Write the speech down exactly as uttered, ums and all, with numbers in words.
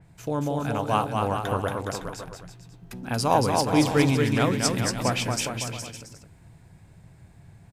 formal and a lot more correct. As always, please bring in your notes and your questions.